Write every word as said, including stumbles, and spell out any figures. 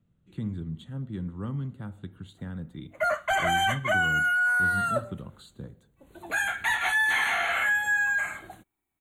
Kingdom championed Roman Catholic Christianity, whereas Novgorod was an Orthodox state.